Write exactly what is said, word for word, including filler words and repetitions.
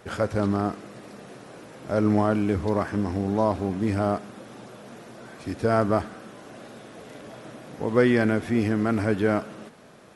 ختم المؤلف رحمه الله بها كتابه وبين فيه منهج